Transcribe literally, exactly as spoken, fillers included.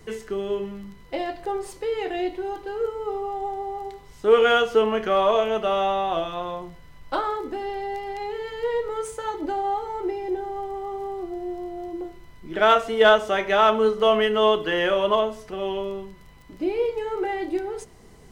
Cum et cum spiritu tuo surrexum corda habemus ad Dominum. Gratias agamus Domino Deo nostro, dignum et just